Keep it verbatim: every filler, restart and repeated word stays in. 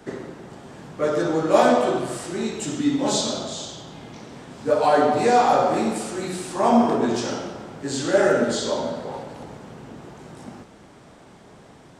But they were allowed to be free to be Muslims. The idea of being free from religion is rare in Islam.